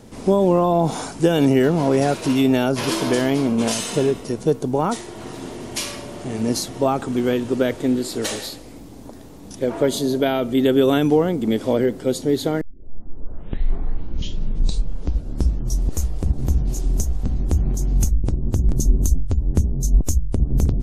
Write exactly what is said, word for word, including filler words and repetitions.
Well, we're all done here. All we have to do now is get the bearing and uh, put it to fit the block. And this block will be ready to go back into service. If you have questions about V W line boring, give me a call here at Costa Mesa.